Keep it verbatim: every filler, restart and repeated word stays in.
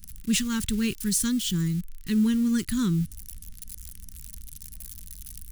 We shall have to wait for sunshine, and when will it come?